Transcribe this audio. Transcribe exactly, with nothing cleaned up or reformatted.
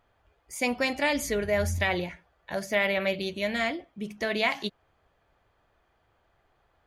Se encuentra al sur de Australia: Australia Meridional, Victoria y